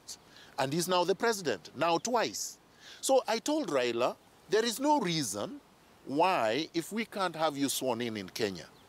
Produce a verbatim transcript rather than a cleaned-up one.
And he's now the president, now twice. So I told Raila, there is no reason why, if we can't have you sworn in in Kenya,